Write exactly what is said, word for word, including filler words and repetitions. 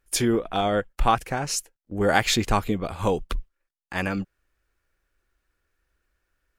to our podcast. We're actually talking about hope. And I'm